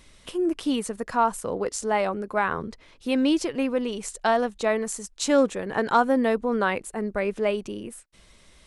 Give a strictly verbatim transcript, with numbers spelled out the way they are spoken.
Taking the keys of the castle which lay on the ground, he immediately released Earl of Jonas's children and other noble knights and brave ladies.